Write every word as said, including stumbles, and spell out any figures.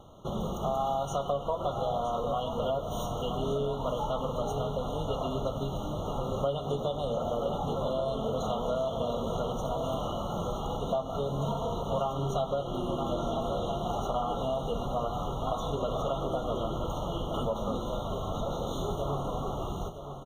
Uh, Shuttle form agak lumayan berat, jadi mereka berubah strategi, jadi lebih banyak defense ya, banyak defense, terus sabar dan terus serangan. Kita mungkin kurang sabar di serangannya, jadi malah pas dibalik serang kita agak